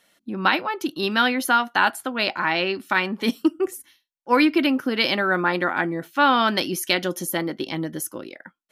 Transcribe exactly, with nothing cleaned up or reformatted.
You might want to email yourself. That's the way I find things. Or you could include it in a reminder on your phone that you schedule to send at the end of the school year.